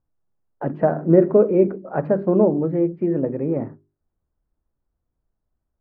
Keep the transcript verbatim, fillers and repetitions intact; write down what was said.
अच्छा मेरे को एक, अच्छा सुनो, मुझे एक चीज लग रही है।